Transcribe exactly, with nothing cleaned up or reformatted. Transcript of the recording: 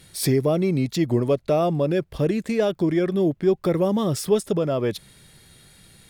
સેવાની નીચી ગુણવત્તા મને ફરીથી આ કુરિયરનો ઉપયોગ કરવામાં અસ્વસ્થ બનાવે છે.